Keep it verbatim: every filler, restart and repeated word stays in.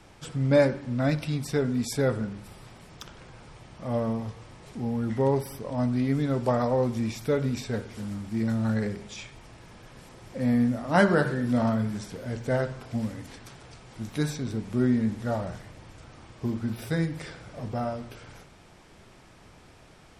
Met in nineteen seventy-seven uh, when we were both on the immunobiology study section of the N I H. And I recognized at that point that this is a brilliant guy who could think about